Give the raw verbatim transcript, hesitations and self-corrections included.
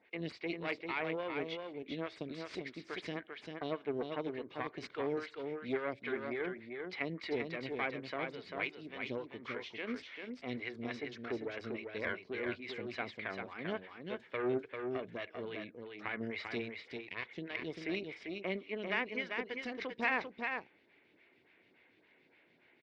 In a state in like state Iowa, like which, Iowa, which, you know, some sixty percent of the Republican caucus goers year after year, year tend to tend identify to themselves as white evangelical Christians, Christians, and his message and could resonate, resonate there. Clearly, he's from South Carolina, the third of that early primary state state action that you'll see. And, you know, that is the potential path.